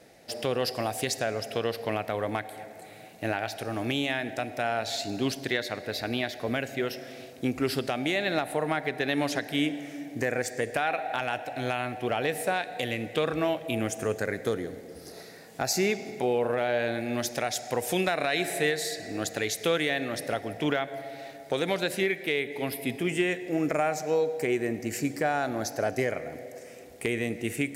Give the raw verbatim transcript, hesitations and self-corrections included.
Los toros, con la fiesta de los toros, con la tauromaquia. En la gastronomía, en tantas industrias, artesanías, comercios, incluso también en la forma que tenemos aquí de respetar a la, la naturaleza, el entorno y nuestro territorio. Así, por eh, nuestras profundas raíces, en nuestra historia, en nuestra cultura, podemos decir que constituye un rasgo que identifica nuestra tierra, que identifica